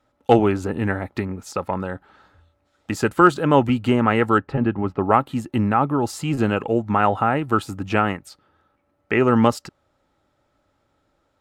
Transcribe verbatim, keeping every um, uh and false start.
always interacting with stuff on there. He said, first M L B game I ever attended was the Rockies' inaugural season at Old Mile High versus the Giants. Baylor must